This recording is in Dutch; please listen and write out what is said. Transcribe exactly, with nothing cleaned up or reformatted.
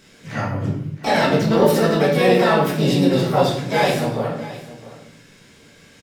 Kamer. Ja, met de belofte dat er bij Tweede Kamerverkiezingen dus een vaste partij kan worden.